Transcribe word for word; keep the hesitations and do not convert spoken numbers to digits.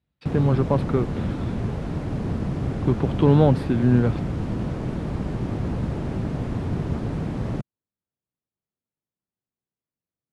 Moi je pense que, que pour tout le monde c'est l'université.